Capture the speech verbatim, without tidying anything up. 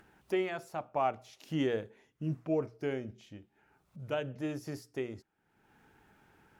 Tem essa parte que é importante da desistência.